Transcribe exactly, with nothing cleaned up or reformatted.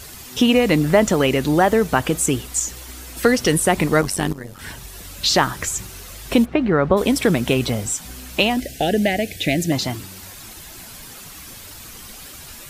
Heated and ventilated leather bucket seats. First and second row sunroof. Shocks. Configurable instrument gauges. And automatic transmission.